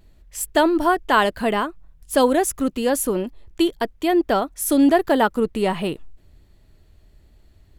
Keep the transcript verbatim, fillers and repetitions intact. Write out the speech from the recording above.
स्तंभ ताळखडा चौरस्कृती असून ती अत्यंत सुंदर कलाकृती आहे.